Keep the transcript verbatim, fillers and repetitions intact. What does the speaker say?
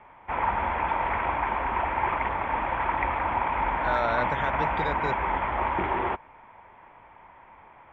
آه، انت حبيت كده